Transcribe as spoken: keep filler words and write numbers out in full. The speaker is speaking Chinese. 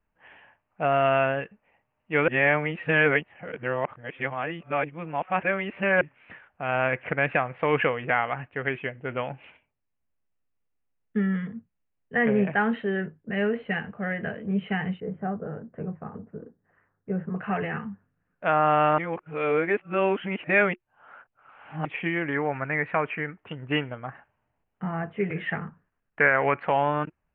呃，有的人微信微就很喜欢，一到一不怎么发在微信，呃，可能想social一下吧，就会选这种。嗯，那你当时没有选 Corridor， 你选学校的这个房子有什么考量？呃，因为我和个都是区离我们那个校区挺近的嘛。啊，距离上。对，我从